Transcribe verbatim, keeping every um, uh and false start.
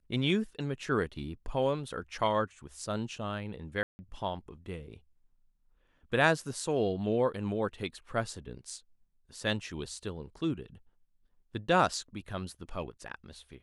In youth and maturity, poems are charged with sunshine and varied pomp of day. But as the soul more and more takes precedence, the sensuous still included, the dusk becomes the poet's atmosphere.